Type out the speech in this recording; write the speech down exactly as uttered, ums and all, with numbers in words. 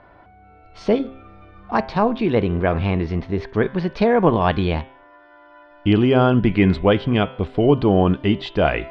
See? I told you letting Runghanders into this group was a terrible idea. Ilian begins waking up before dawn each day,